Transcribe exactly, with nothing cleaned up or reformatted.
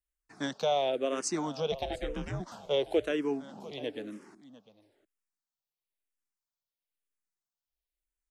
کە بەڕاستی ئەوە جۆرێکی ئەگەندەی و کۆتایی بە و نەبێنن.